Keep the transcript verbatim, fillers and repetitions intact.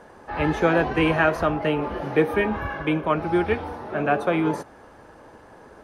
ensure that they have something different being contributed, and that's why you'll